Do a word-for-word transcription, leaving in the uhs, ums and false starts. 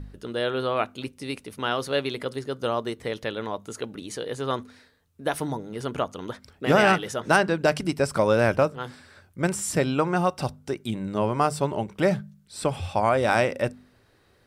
Det har vært litt viktig for meg også, jeg vil ikke at vi skal dra dit helt heller nå, at det skal bli så, jeg ser sånn, det er for mange som prater om det, mener ja, ja. jeg liksom. Nei, det, det er ikke dit jeg skal i det hele tatt. Nei. Men selv om jeg har tatt det inn over meg sånn ordentlig, så har jeg et